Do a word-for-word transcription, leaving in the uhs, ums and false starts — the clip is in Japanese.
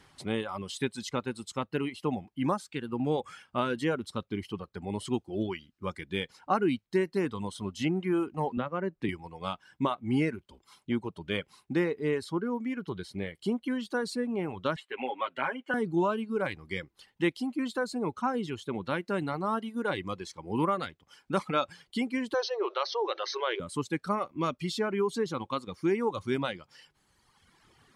ですね、あの私鉄地下鉄使ってる人もいますけれども、あ ジェイアール 使ってる人だってものすごく多いわけで、ある一定程度のその人流の流れっていうものが、まあ、見えるということで、で、えー、それを見るとですね、緊急事態宣言を出しても、まあ、大体ごわりぐらいの減で、緊急事態宣言を解除しても大体ななわりぐらいまでしか戻らないと。だから緊急事態宣言を出そうが出すまいが、そしてか、まあ、ピーシーアール 陽性者の数が増えようが増えまいが、